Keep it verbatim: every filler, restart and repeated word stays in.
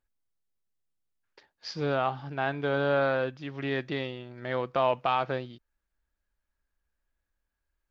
是啊，难得的吉卜力的电影没有到八分以